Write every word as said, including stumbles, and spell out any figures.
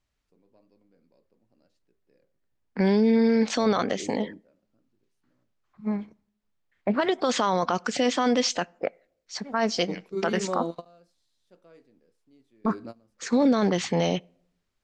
そのバンドのメンバーとも話してて、うーん、そうなんですね。みたいな感じですね。うん。え、ハルトさんは学生さんでしたっけ？社会人の僕、方ですか？今は社会人です。あ、にじゅうななさいそうなんですね。